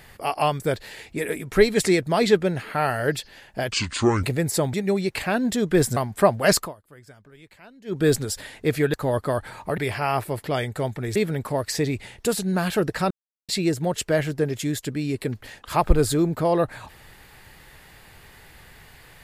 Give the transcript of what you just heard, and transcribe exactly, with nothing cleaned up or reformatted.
Um, that you know, previously it might have been hard uh, to try and convince some, you know, you can do business from, from West Cork, for example, or you can do business if you're in Cork or, or on behalf of client companies. Even in Cork City, it doesn't matter. The connectivity is much better than it used to be. You can hop at a Zoom call or